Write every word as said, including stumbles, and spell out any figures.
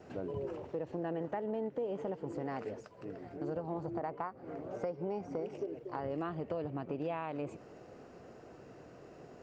Dale. Pero fundamentalmente es a los funcionarios. Nosotros vamos a estar acá seis meses, además de todos los materiales